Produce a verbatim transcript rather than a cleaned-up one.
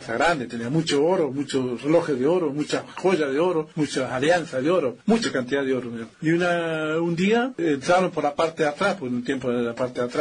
grande, tenía mucho oro, muchos relojes de oro, muchas joyas de oro, muchas alianzas de oro, mucha cantidad de oro. Y una, un día entraron por la parte de atrás, pues en un tiempo de la parte de atrás,